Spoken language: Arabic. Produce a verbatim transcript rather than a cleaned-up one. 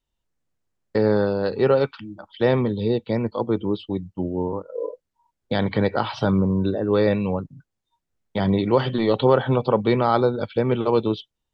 آه، ايه رأيك في الافلام اللي هي كانت ابيض واسود ويعني كانت احسن من الالوان ولا يعني الواحد يعتبر احنا اتربينا على الافلام الابيض واسود.